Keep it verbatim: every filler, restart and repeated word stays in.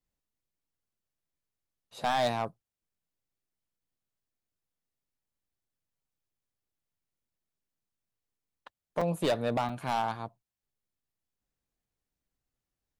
ใช่ครับต้องเสียบในบางคาครับ